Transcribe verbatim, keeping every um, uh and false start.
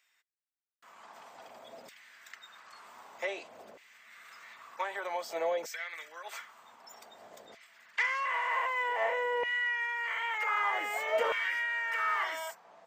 Hey, want to hear the most annoying sound in the world? Guys! Guys!